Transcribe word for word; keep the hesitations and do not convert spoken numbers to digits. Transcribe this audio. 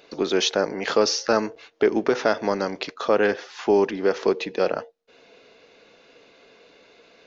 گذاشتم. میخواستم به او بفهمانم که کار فوری و فوتی دارم.